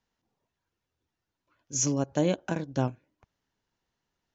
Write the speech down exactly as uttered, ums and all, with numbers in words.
Золотая Орда.